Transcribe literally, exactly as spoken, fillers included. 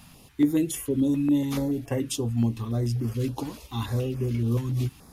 Events for many types of motorized vehicle are held on the road.